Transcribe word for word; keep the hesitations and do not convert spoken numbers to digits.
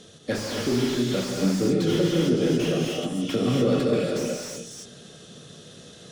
Es stimmt, dass das politische Präsidentschaft gute Arbeit leistet.